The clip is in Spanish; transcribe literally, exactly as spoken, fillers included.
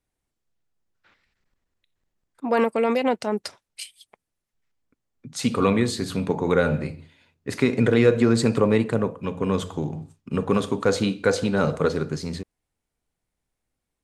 Bueno, Colombia no tanto. Sí, Colombia es, es un poco grande. Es que en realidad yo de Centroamérica no, no conozco, no conozco casi, casi nada, para serte sincero.